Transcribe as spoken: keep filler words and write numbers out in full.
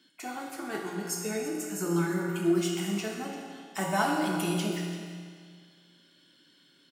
Drawing from my own experience as a learner of English and German, I value engaging